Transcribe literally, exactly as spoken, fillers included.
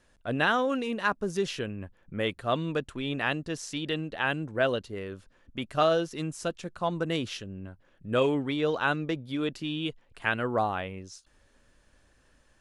A noun in apposition may come between antecedent and relative, because in such a combination no real ambiguity can arise.